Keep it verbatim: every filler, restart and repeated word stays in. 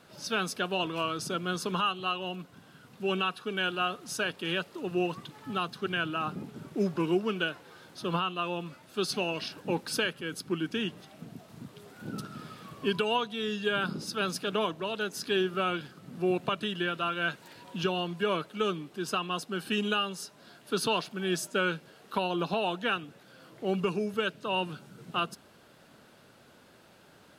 svenska valrörelse, men som handlar om vår nationella säkerhet och vårt nationella oberoende, som handlar om försvars- och säkerhetspolitik. Idag i Svenska Dagbladet skriver vår partiledare Jan Björklund tillsammans med Finlands försvarsminister Carl Hagen om behovet av att